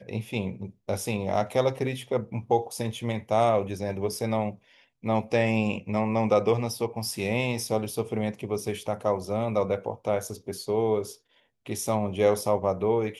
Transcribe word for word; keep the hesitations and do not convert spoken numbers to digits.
enfim, assim, aquela crítica um pouco sentimental, dizendo você não não tem, não, não dá dor na sua consciência, olha o sofrimento que você está causando ao deportar essas pessoas que são de El Salvador e que